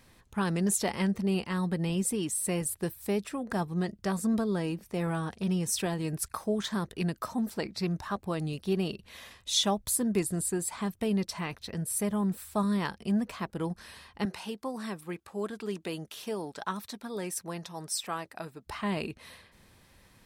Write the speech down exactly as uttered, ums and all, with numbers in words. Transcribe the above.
Prime Minister Anthony Albanese says the federal government doesn't believe there are any Australians caught up in a conflict in Papua New Guinea. Shops and businesses have been attacked and set on fire in the capital, and people have reportedly been killed after police went on strike over pay.